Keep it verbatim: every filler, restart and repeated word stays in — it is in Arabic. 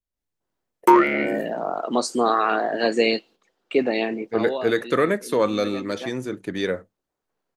آه، مصنع غازات كده يعني. فهو الكترونكس ولا الماشينز الكبيرة؟